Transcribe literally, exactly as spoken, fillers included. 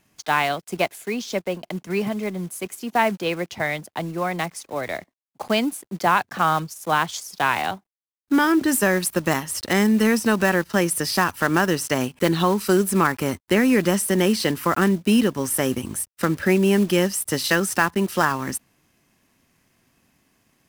style to get free shipping and three hundred sixty-five day returns on your next order. Quince.com slash style. Mom deserves the best, and there's no better place to shop for Mother's Day than Whole Foods Market. They're your destination for unbeatable savings, from premium gifts to show-stopping flowers.